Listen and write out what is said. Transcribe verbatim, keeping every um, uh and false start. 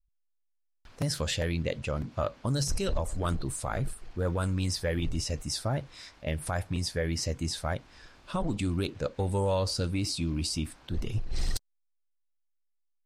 Thanks for sharing that, John. Uh, on a scale of one to five, where one means very dissatisfied and five means very satisfied, how would you rate the overall service you received today?